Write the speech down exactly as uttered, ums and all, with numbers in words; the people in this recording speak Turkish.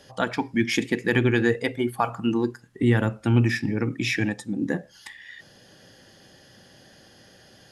Daha çok büyük şirketlere göre de epey farkındalık yarattığımı düşünüyorum iş yönetiminde.